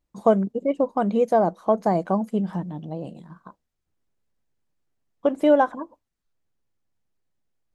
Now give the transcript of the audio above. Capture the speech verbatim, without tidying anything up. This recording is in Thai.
คนไม่ใช่ทุกคนที่จะแบบเข้าใจกล้องฟิล์มขนาดนั้นอะไรอย่างเงี้ยค่ะคุณฟิลล่ะคะ